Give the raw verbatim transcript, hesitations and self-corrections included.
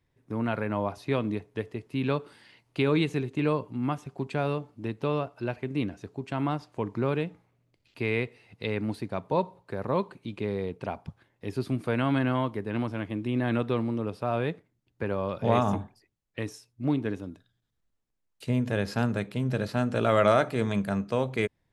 de una renovación de, de este estilo, que hoy es el estilo más escuchado de toda la Argentina. Se escucha más folclore que eh, música pop, que rock y que trap. Eso es un fenómeno que tenemos en Argentina, no todo el mundo lo sabe, pero Wow. es, es muy interesante. Qué interesante, qué interesante. La verdad que me encantó que